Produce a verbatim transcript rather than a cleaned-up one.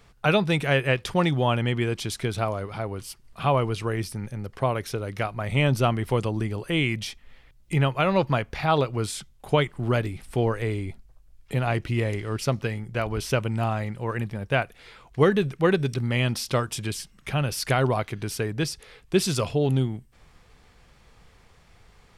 I don't think I, at twenty-one, and maybe that's just because how I, how I was how I was raised in, in the products that I got my hands on before the legal age. You know, I don't know if my palate was quite ready for a an I P A or something that was seven nine or anything like that. Where did where did the demand start to just kind of skyrocket to say this this is a whole new